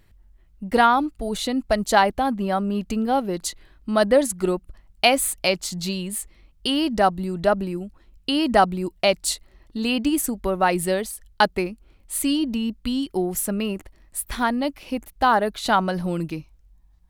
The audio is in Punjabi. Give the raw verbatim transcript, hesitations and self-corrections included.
ਗ੍ਰਾਮ ਪੋਸ਼ਣ ਪੰਚਾਇਤਾਂ ਦੀਆਂ ਮੀਟਿੰਗਾਂ ਵਿੱਚ ਮਦਰਜ਼ ਗਰੁੱਪ, ਐੱਸ ਐੱਚ ਜੀਜ਼, ਏ ਡਬਲਿਊ ਡਬਲਿਊ, ਏ ਡਬਲਿਊ ਐੱਚ, ਲੇਡੀ ਸੁਪਰਵਾਈਜ਼ਰਜ਼ ਅਤੇ ਸੀ ਡੀ ਪੀ ਓ ਸਮੇਤ ਸਥਾਨਕ ਹਿਤਧਾਰਕ ਸ਼ਾਮਲ ਹੋਣਗੇ।